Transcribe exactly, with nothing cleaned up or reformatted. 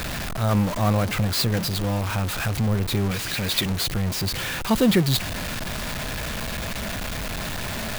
um, on electronic cigarettes as well have, have more to do with kind of student experiences. Health insurance is